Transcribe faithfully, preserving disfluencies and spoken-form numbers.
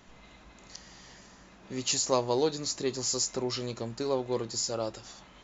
вячеслав володин встретился с тружеником тыла в городе саратов